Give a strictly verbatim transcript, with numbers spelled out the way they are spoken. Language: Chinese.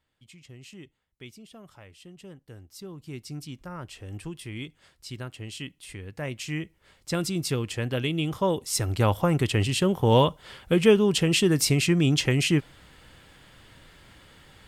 宜居城市，北京、上海、深圳等就业经济大城出局，其他城市取而代之。将近九成的零零后想要换个城市生活，而热度城市的前十名城市